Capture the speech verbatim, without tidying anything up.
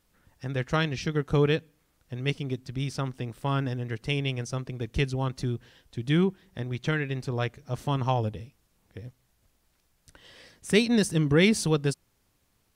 and they're trying to sugarcoat it and making it to be something fun and entertaining and something that kids want to, to do, and we turn it into like a fun holiday. Okay. Satanists embrace what this